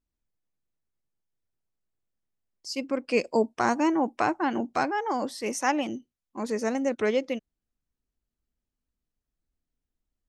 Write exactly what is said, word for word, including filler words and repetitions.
Sí, porque o pagan o pagan, o pagan o se salen, o se salen del proyecto y